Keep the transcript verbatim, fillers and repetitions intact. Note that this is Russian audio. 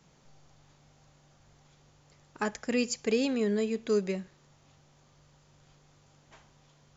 открыть премию на ютубе